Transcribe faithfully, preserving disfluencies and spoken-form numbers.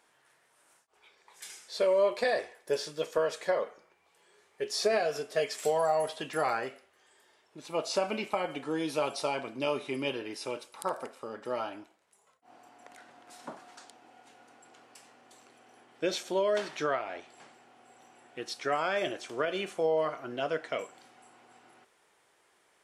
So okay, this is the first coat. It says it takes four hours to dry. It's about seventy-five degrees outside with no humidity, so it's perfect for drying. This floor is dry. It's dry and it's ready for another coat.